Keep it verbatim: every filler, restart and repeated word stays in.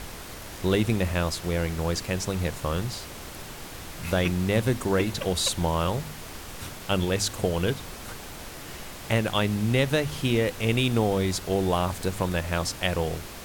leaving the house wearing noise-cancelling headphones. They never greet or smile unless cornered. And I never hear any noise or laughter from the house at all.